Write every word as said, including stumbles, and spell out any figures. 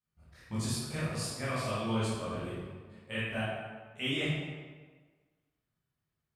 Mutta siis kerrassaan loistava peli. Että ei